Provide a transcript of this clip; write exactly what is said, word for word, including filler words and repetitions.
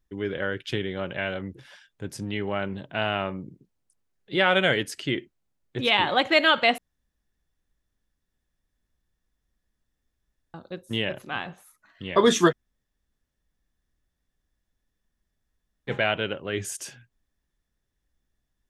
with Eric cheating on Adam. That's a new one. Um, yeah, I don't know. It's cute. It's yeah, cute. Like they're not best. It's yeah. it's nice. Yeah, I wish Rick about it at least.